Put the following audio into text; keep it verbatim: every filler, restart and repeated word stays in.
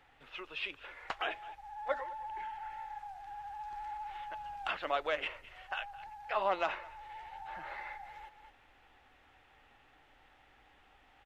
Through the sheep. Out of my way. Go on now.